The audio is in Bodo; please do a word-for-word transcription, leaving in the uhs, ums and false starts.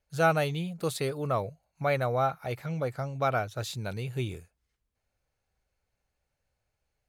जानायनि दसे उनाव माइनावआ आइखां बायखां बारा जासिनानै होयो।